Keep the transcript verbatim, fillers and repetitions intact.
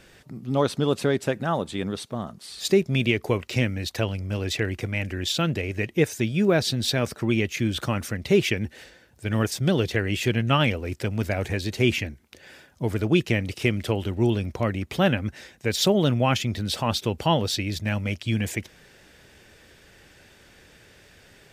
North's military technology in response. State media quote Kim is telling military commanders Sunday that if the U S and South Korea choose confrontation, the North's military should annihilate them without hesitation. Over the weekend, Kim told a ruling party plenum that Seoul and Washington's hostile policies now make unification.